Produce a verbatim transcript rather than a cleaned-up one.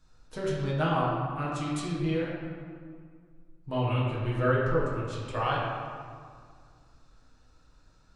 Certainly not. Aren't you two here? Mona can be very pert when she tries.